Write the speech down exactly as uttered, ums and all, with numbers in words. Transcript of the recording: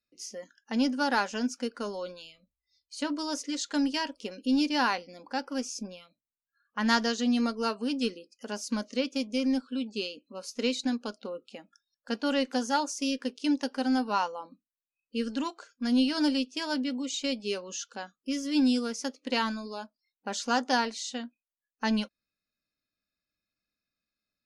а не двора женской колонии. Все было слишком ярким и нереальным, как во сне. Она даже не могла выделить, рассмотреть отдельных людей во встречном потоке, который казался ей каким-то карнавалом. И вдруг на нее налетела бегущая девушка, извинилась, отпрянула, пошла дальше. Они